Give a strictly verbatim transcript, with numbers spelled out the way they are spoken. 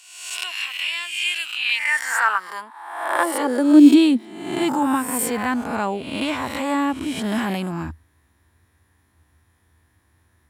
हाथाया जे रोखोमै गाज्रि जालांदों आं सानदोंमोन दि फैगौ माखासे दानफोराव बे हाथाया फैफिननो हानाय नङा।